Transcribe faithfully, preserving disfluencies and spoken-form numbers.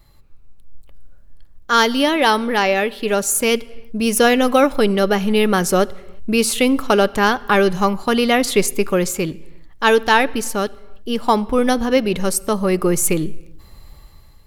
আলিয়া ৰাম ৰায়াৰ শিৰচ্ছেদ বিজয়নগৰ সৈন্যবাহিনীৰ মাজত বিশৃংখলতা আৰু ধ্বংসলীলাৰ সৃষ্টি কৰিছিল আৰু তাৰ পিছত ই সম্পূৰ্ণভাৱে বিধ্বস্ত হৈ গৈছিল।